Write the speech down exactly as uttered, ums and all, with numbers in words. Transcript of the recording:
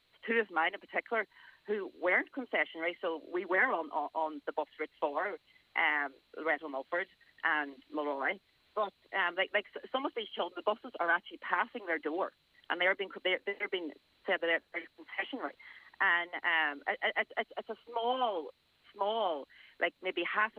two of mine in particular, who weren't concessionary. So we were on, on, on the bus route for um, Rental Milford and Mulroy. But um, like, like some of these children, the buses are actually passing their door, and they're being they're, they're being said that they're concessionary. And um, it, it, it's a small, small, like maybe half